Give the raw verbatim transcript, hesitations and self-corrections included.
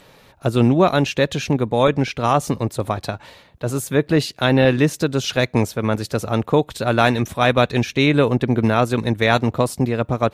Also nur an städtischen Gebäuden, Straßen und so weiter. Das ist wirklich eine Liste des Schreckens, wenn man sich das anguckt. Allein im Freibad in Steele und im Gymnasium in Werden kosten die Reparaturen